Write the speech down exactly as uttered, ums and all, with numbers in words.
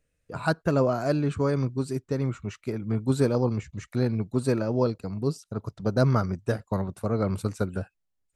حتى لو اقل شويه من الجزء التاني مش مشكله، من الجزء الاول مش مشكله، ان الجزء الاول كان، بص انا كنت بدمع من الضحك وانا بتفرج على المسلسل ده.